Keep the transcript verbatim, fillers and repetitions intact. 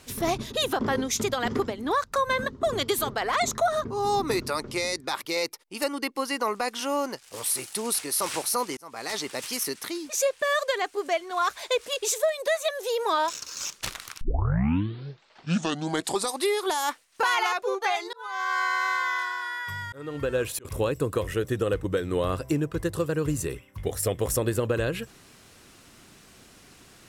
Fait, il va pas nous jeter dans la poubelle noire quand même. On est des emballages, quoi. Oh, mais t'inquiète, Barquette. Il va nous déposer dans le bac jaune. On sait tous que cent pour cent des emballages et papiers se trient. J'ai peur de la poubelle noire. Et puis, je veux une deuxième vie, moi. Il va nous mettre aux ordures, là. Pas la poubelle noire. Un emballage sur trois est encore jeté dans la poubelle noire et ne peut être valorisé. Pour cent pour cent des emballages,